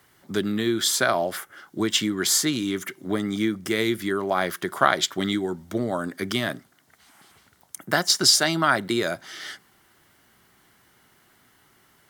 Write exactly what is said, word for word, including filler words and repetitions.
the new self which you received when you gave your life to Christ, when you were born again. That's the same idea